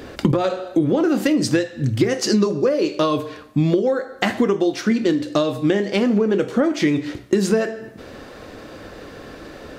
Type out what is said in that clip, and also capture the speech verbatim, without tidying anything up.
But one of the things that gets in the way of more equitable treatment of men and women approaching is that